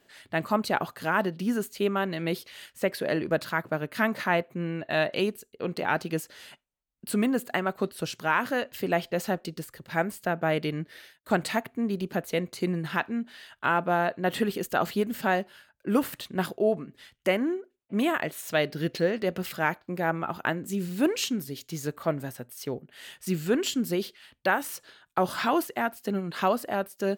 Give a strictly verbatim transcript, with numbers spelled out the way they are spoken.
dann kommt ja auch gerade dieses Thema, nämlich sexuell übertragbare Krankheiten, äh, AIDS und derartiges, zumindest einmal kurz zur Sprache, vielleicht deshalb die Diskrepanz da bei den Kontakten, die die Patientinnen hatten, aber natürlich ist da auf jeden Fall Luft nach oben, denn mehr als zwei Drittel der Befragten gaben auch an, sie wünschen sich diese Konversation. Sie wünschen sich, dass auch Hausärztinnen und Hausärzte